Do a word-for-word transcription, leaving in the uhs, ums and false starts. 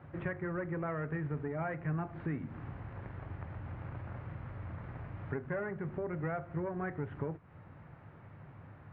Check irregularities that the eye cannot see. Preparing to photograph through a microscope,